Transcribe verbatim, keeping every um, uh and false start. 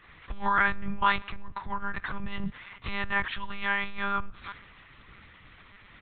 for a new mic and recorder to come in, and actually I um